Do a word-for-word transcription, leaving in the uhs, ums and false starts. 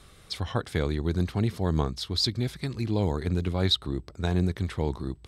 for heart failure within twenty-four months was significantly lower in the device group than in the control group.